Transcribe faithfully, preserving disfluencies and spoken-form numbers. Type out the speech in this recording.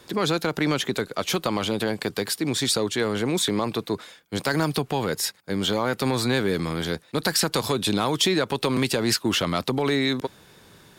Ty máš zajtra príjmačky, tak a čo tam máš, nejaké texty, musíš sa učiť, že musím, mám to tu, že tak nám to povedz. A im, že ale ja to moc neviem, že no tak sa to choď naučiť a potom my ťa vyskúšame. A to boli